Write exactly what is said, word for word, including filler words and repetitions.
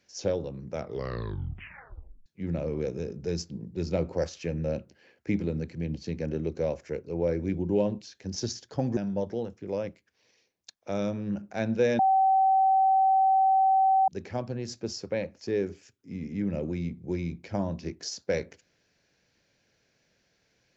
sell them that lounge. You know, there's there's no question that people in the community are going to look after it the way we would want, consistent conglomerate model, if you like. Um, and then the company's perspective, you, you know, we we can't expect